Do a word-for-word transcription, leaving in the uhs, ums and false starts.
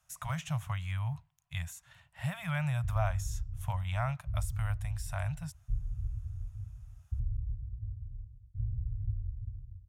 This question for you is, have you any advice for young aspirating scientists?